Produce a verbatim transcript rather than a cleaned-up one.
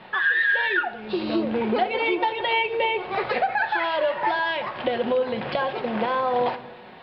Ding ding ding ding ding ding. How to fly? Để là mưa lịch cha từng nào.